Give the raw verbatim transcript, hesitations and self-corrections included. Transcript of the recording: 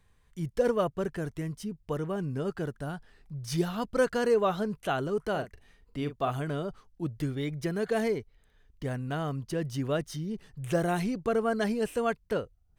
इतर वापरकर्त्यांची पर्वा न करता ज्या प्रकारे वाहन चालवतात ते पाहणं उद्वेगजनक आहे. त्यांना आमच्या जीवाची जराही पर्वा नाही असं वाटतं.